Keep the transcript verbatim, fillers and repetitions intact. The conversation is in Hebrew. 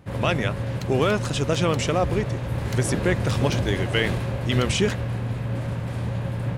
גרמניה עורר את חשדה של הממשלה הבריטית וסיפק תחמושת ליריבינו. אם ימשיך